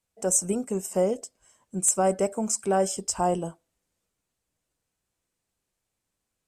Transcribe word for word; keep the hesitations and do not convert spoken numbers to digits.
das Winkelfeld in zwei deckungsgleiche Teile.